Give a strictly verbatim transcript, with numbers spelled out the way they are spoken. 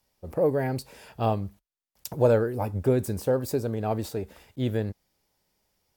programs, um, whether like goods and services. I mean, obviously, even